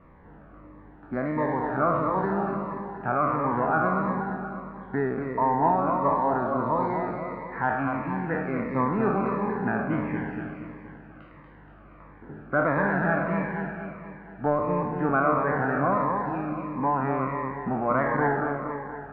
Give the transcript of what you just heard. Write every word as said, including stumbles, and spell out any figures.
یعنی ما با تلاش خودمون، تلاش مضاعفمون به آمال و آرزوهای حقیقی و انسانی خودمون نزدیک شدیم و به همین ترتیب با این جملات و کلمات این ماه مبارک رو